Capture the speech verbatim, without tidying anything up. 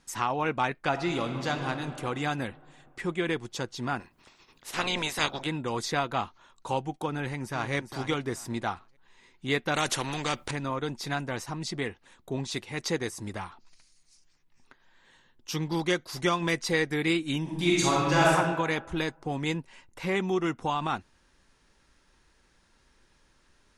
사월 말까지 연장하는 결의안을 표결에 붙였지만 상임이사국인 러시아가 거부권을 행사해 부결됐습니다. 이에 따라 전문가 패널은 지난달 삼십일 공식 해체됐습니다. 중국의 국영 매체들이 인기 전자상거래 플랫폼인 테무를 포함한